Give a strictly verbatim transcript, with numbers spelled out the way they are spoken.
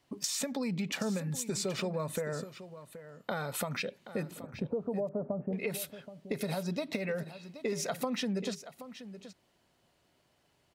simply determines simply the social determines welfare, the social welfare uh, function. Uh, it, function. The social welfare function, if if it has a dictator, is a function that just a function that just